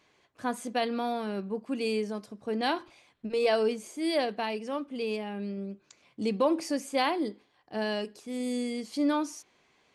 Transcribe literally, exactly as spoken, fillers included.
Principalement, heu, beaucoup les entrepreneurs, mais il y a aussi, heu, par exemple les, hem, les banques sociales, heu, qui financent